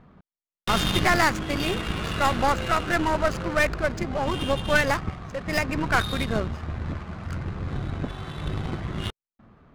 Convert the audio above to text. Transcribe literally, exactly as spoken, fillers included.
Hospital आसती तो bus stop रे मो बस को वेट कर बहुत भोक है से लगी मु काकुड़ी खाऊँ।